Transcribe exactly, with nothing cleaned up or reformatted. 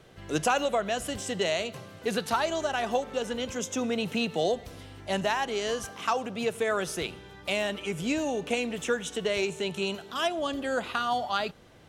The title of our message today is a title that I hope doesn't interest too many people, and that is How to Be a Pharisee. And if you came to church today thinking, I wonder how I